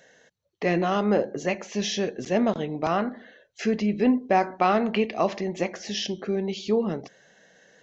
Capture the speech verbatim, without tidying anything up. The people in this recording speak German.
Der Name "Sächsische Semmeringbahn" für die Windbergbahn geht auf den sächsischen König Johann zurück.